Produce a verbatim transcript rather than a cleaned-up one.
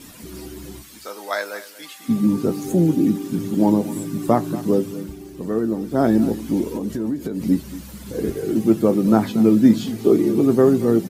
It's a wildlife species. Use as food. It is one of, in fact, it was for a very long time, up to until recently, uh, it was a national dish. So it was a very, very